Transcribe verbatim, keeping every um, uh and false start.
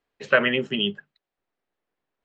es también infinita.